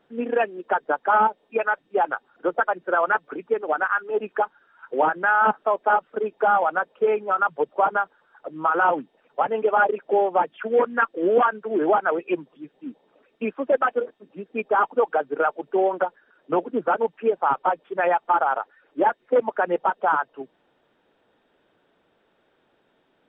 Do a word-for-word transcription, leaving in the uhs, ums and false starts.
mirira nyika dzakasiyana siyana dzinosanganisira wana Britain, wana America, wana South Africa, wana Kenya, wana Botswana, Malawi vanenge variko vachiona uwandu hwewana hwe-M D C. Isu sebato re-M D C taakutogadzirira kutonga nokuti ZANU-P F hapachina yaparara, yatsemuka nepatatu.